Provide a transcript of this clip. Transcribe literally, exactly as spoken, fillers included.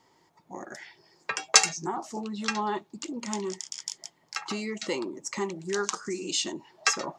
or is not full as you want. You can kind of do your thing. It's kind of your creation. So